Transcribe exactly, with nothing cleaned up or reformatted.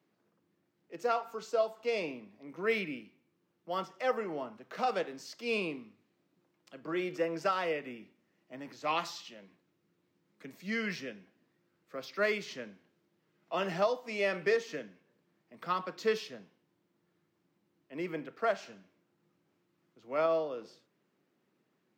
It's out for self-gain and greedy, wants everyone to covet and scheme. It breeds anxiety and exhaustion, confusion, frustration, unhealthy ambition and competition, and even depression, as well as